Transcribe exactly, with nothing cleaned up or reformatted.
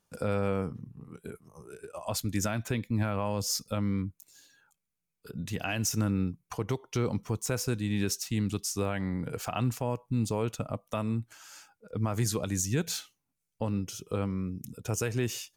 äh, aus dem Design Thinking heraus ähm, die einzelnen Produkte und Prozesse, die, die das Team sozusagen verantworten sollte, ab dann mal visualisiert und ähm, tatsächlich